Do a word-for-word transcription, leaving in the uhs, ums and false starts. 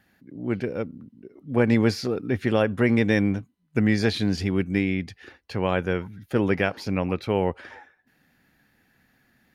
would uh, when he was, if you like, bringing in the musicians he would need to either fill the gaps in on the tour,